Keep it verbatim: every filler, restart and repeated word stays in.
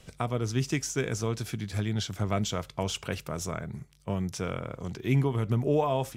Aber das Wichtigste, er sollte für die italienische Verwandtschaft aussprechbar sein. Und, äh, und Ingo hört mit dem O auf.